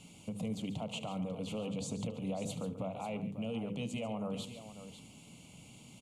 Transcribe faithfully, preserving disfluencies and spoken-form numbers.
the things we touched on that was really just the tip of the iceberg. But I know you're busy. I want to